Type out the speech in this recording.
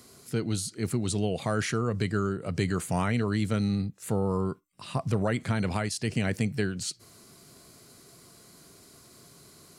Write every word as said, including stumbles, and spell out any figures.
if it was if it was a little harsher, a bigger a bigger fine, or even for the right kind of high sticking. I think there's